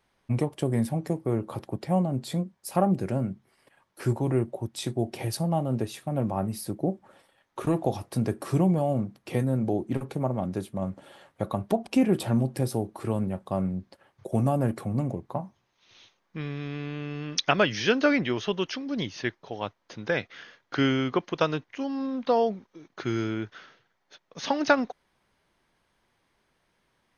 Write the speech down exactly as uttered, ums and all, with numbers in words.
공격적인 성격을 갖고 태어난 친 사람들은 그거를 고치고 개선하는 데 시간을 많이 쓰고 그럴 것 같은데 그러면 걔는 뭐 이렇게 말하면 안 되지만 약간 뽑기를 잘못해서 그런 약간 고난을 겪는 걸까? 음, 아마 유전적인 요소도 충분히 있을 것 같은데, 그것보다는 좀 더 그 성장